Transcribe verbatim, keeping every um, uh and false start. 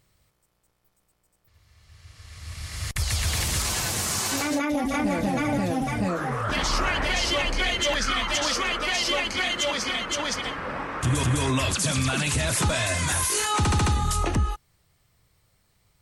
You're, you're locked to Manic F M.